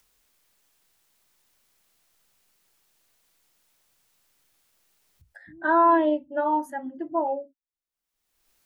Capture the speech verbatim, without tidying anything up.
Ai, nossa, é muito bom.